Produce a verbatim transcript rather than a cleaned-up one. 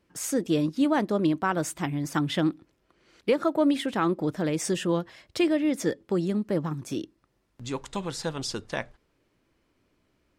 四点一万多名巴勒斯坦人丧生。联合国秘书长古特雷斯说，这个日子不应被忘记。